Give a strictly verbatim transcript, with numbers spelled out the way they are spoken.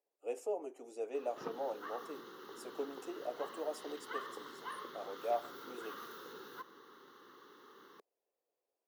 Réforme que vous avez largement alimentée. Ce comité apportera son expertise, un regard plus élevé.